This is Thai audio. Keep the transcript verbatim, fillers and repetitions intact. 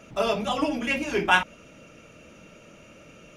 เออมึงเอาลูกมึงไปเรียกที่อื่นไป